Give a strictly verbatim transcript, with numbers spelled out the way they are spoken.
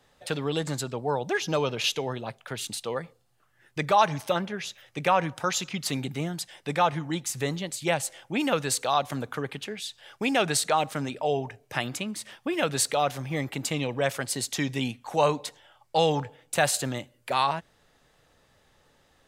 to the religions of the world, there's no other story like the Christian story. The God who thunders, the God who persecutes and condemns, the God who wreaks vengeance. Yes, we know this God from the caricatures. We know this God from the old paintings. We know this God from hearing continual references to the, quote, Old Testament God.